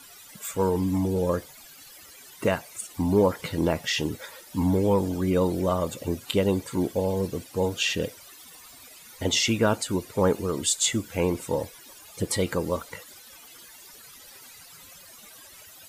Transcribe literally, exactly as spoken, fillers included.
for more depth, more connection, more real love, and getting through all of the bullshit. And she got to a point where it was too painful to take a look.